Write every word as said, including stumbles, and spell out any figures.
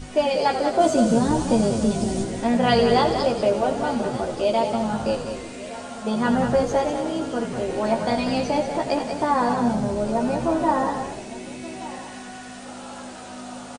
Que la película se hizo antes de Disney. En realidad le pegó el nombre porque era como que déjame pensar en mí porque voy a estar en ese estado donde me voy a mejorar